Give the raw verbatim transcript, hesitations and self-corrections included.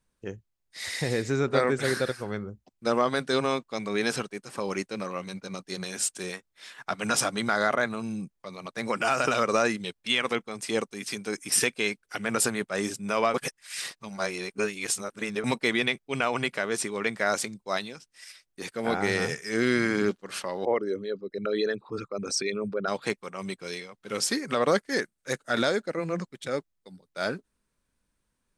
Ok. Esa es otra Nor- artista que te recomiendo. Normalmente uno cuando viene su artista favorito, normalmente no tiene este, a menos a mí me agarra en un, cuando no tengo nada, la verdad, y me pierdo el concierto y siento, y sé que al menos en mi país no va a haber un Maggie de Is Not Green, como que vienen una única vez y vuelven cada cinco años, y es como que, Ajá. "Uh, por favor, Dios mío, ¿por qué no vienen justo cuando estoy en un buen auge económico?" Digo, pero sí, la verdad es que eh, al lado de Carrera no lo he escuchado como tal.